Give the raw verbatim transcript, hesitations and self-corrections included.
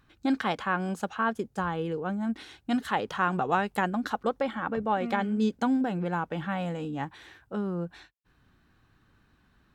เงื่อนไขทางสภาพจิตใจหรือว่าเงื่อนเงื่อนไขทางแบบว่าการต้องขับรถไปหาบ่อยๆการมีต้องแบ่งเวลาไปให้อะไรอย่างเงี้ยเออ